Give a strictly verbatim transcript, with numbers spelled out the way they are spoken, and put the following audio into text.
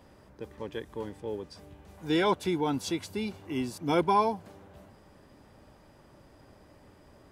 the project going forwards. The L T one sixty is mobile.